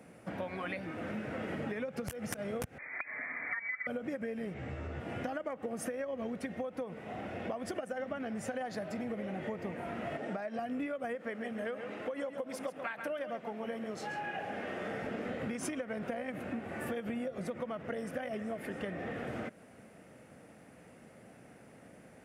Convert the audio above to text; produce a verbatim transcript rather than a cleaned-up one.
Congolais. Lelo to sebisa yo. Balobi ebele. Tala ba conseiller o ba uti poto. Ba uti bazaka bana misala ya jatini ngo bina na poto. Ba landi yo ba epeme na yo. Oyo komisko patron ya ba Congolais nyos. D'ici le vingt et un février, je suis comme président de l'Union africaine.